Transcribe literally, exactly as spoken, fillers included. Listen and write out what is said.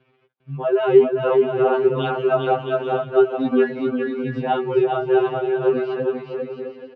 मला